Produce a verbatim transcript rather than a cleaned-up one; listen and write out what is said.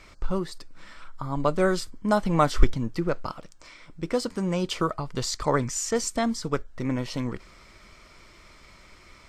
post. Um, but there's nothing much we can do about it because of the nature of the scoring systems with diminishing returns.